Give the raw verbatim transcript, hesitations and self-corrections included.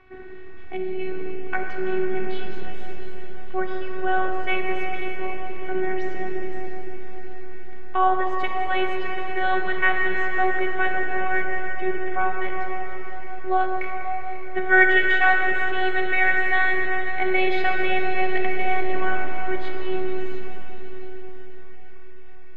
And you are to name him Jesus, for he will save his people from their sins. All this took place to fulfill what had been spoken by the Lord through the prophet. Look, the virgin shall conceive and bear a son, and they shall name him Emmanuel, which means